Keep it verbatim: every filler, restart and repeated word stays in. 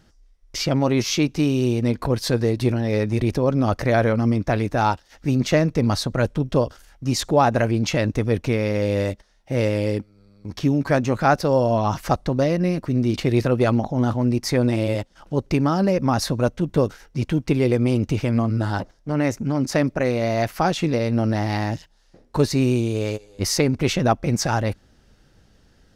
siamo riusciti nel corso del girone di ritorno a creare una mentalità vincente, ma soprattutto di squadra vincente, perché eh, chiunque ha giocato ha fatto bene, quindi ci ritroviamo con una condizione ottimale, ma soprattutto di tutti gli elementi, che non, non, è, non sempre è facile e non è così semplice da pensare.